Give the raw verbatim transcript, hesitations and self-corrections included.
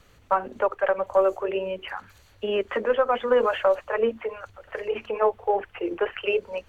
доктора Миколи Кулініча. І це дуже важливо, що австралійці, австралійські науковці, дослідники,